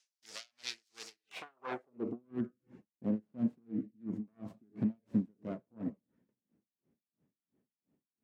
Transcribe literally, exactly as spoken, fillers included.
away from the board, and essentially you've lost your connection at that point.